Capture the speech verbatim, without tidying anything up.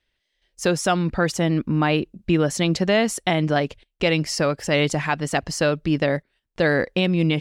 So some person might be listening to this and like getting so excited to have this episode be their their ammunition